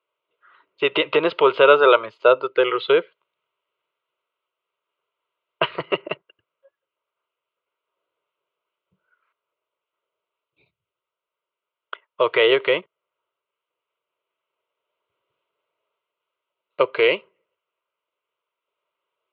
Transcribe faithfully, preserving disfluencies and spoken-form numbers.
Sí, ¿tienes pulseras de la amistad de Taylor Swift? Okey, okey. Okey.